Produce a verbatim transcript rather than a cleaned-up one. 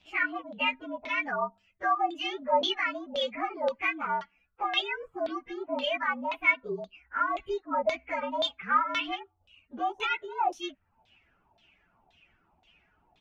शाही विद्यार्थी मित्रांनो, तो म्हणजे गरीब आणि बेघर लोकांना कायमस्वरूपी घरे बांधण्यासाठी आर्थिक मदत करणे हा आहे देशातील अशी